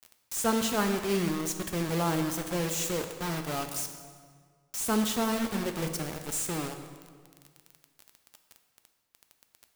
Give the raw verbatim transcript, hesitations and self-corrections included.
Sunshine gleams between the lines of those short paragraphs. Sunshine and the glitter of the sea.